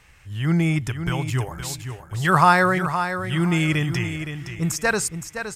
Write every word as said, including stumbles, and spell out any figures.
You need to you build, need yours. To build yours. When you're hiring, you're hiring you need Indeed. Indeed. Instead of, instead of